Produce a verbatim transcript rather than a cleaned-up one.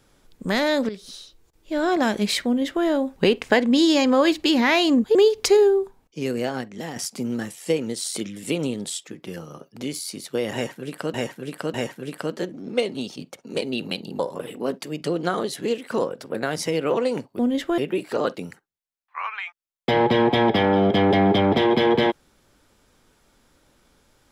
Mowgli. Yeah, I like this one as well. Wait for me, I'm always behind. Me too. Here we are at last in my famous Sylvanian studio. This is where I have recorded, I have recorded, I have recorded many hit, many, many more. What we do now is we record. When I say rolling, one is we're recording. Rolling.